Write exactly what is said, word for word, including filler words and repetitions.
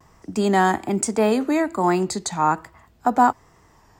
Dina, and today we are going to talk about